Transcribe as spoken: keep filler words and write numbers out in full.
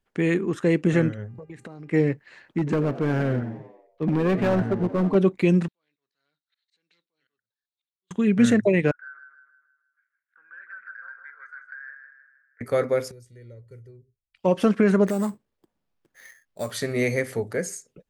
पे उसका एपिसेंटर हम्म। पाकिस्तान के इस जगह पे है। तो मेरे ख्याल से हम्म। भूकंप का जो केंद्र, उसको हम्म। एपिसेंटर नहीं कहते। एक और बार सोच ले, लॉक कर दूं? ऑप्शन फिर से बताना। ऑप्शन ए है फोकस,